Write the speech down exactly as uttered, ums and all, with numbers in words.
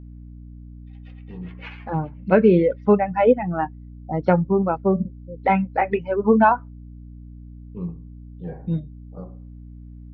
Ừm. Ờ, bởi vì Phương đang thấy rằng là, à, chồng Phương và Phương đang đang đi theo cái hướng đó. Ừm, yeah. Ừm. Ờ.